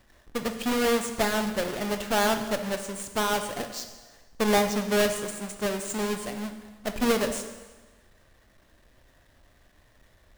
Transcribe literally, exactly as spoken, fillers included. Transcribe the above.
But the furious Danby and the triumphant Missus Sparsit, the latter voiceless and still sneezing, appeared at